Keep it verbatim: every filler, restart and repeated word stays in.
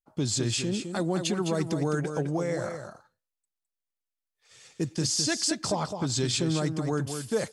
position, I want you to write the word aware. At the six o'clock position, write the word fixed.